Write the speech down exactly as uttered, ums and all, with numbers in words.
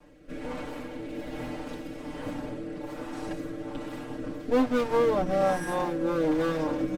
Whoa, whoa, whoa, whoa, whoa, whoa.